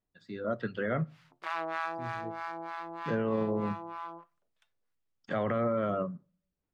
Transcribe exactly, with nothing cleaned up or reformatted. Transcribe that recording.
así, ¿verdad? Te entregan. Sí, sí. Pero ahora